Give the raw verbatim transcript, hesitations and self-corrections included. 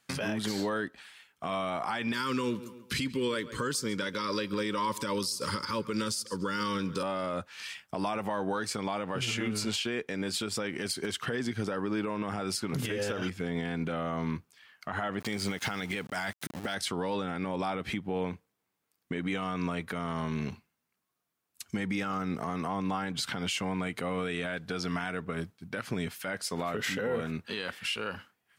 losing work. Uh, I now know people like personally that got like laid off that was h- helping us around uh, a lot of our works and a lot of our mm-hmm. shoots and shit. And it's just like, it's it's crazy because I really don't know how this is going to fix yeah. everything and um, or how everything's going to kind of get back back to rolling. I know a lot of people maybe on like, um, maybe on, on online just kind of showing like, oh, yeah, it doesn't matter, but it definitely affects a lot for of people. Sure. And yeah, for sure.